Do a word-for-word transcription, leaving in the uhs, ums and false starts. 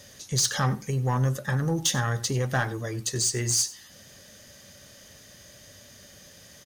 is currently one of Animal Charity Evaluators'